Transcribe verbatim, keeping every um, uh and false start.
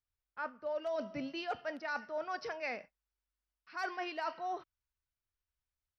अब दोनों दिल्ली और पंजाब दोनों जगह हर महिला को